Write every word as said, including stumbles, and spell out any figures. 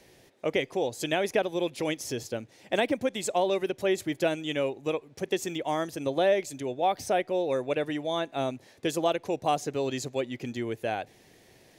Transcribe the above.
OK, cool. So now he's got a little joint system. And I can put these all over the place. We've done, you know, little, put this in the arms and the legs and do a walk cycle or whatever you want. Um, there's a lot of cool possibilities of what you can do with that.